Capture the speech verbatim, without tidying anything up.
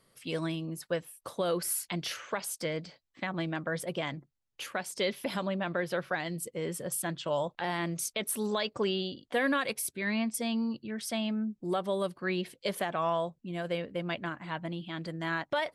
feelings with close and trusted family members. Again, trusted family members or friends is essential. And it's likely they're not experiencing your same level of grief, if at all. You know, they, they might not have any hand in that. But